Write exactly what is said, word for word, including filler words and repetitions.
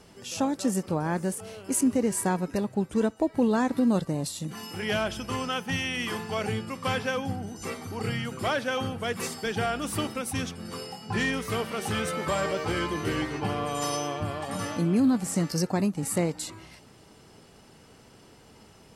Xotes e toadas e se interessava pela cultura popular do Nordeste. Riacho do navio corre pro Pajeú, o rio Pajeú vai despejar no São Francisco e o São Francisco vai bater no meio do mar. Em mil novecentos e quarenta e sete,